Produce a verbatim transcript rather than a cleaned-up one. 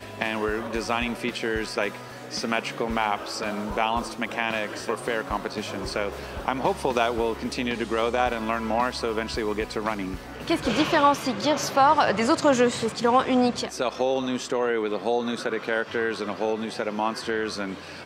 And we're designing features like symmetrical maps and balanced mechanics for fair competition. So I'm hopeful that we'll continue to grow that and learn more, so eventually we'll get to running. Qu'est-ce qui différencie Gears four des autres jeux? Qu'est-ce qui le rend unique? It's a whole new story with a whole new set of characters and a whole new set of monsters and